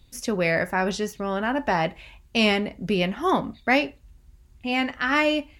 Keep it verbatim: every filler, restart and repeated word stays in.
to wear if I was just rolling out of bed and being home, right? And I